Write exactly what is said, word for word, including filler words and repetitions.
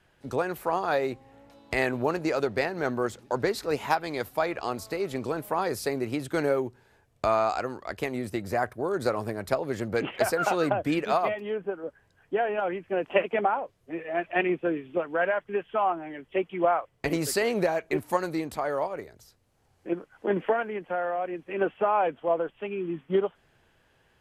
Glenn Frey and one of the other band members are basically having a fight on stage, and Glenn Frey is saying that he's going to, uh, I don't, I can't use the exact words, I don't think, on television, but essentially beat up. Can't use it. Yeah, you know, he's going to take him out, and, and he's, he's like, right after this song, I'm going to take you out. And he's saying that in front of the entire audience. In, in front of the entire audience, in asides, while they're singing these beautiful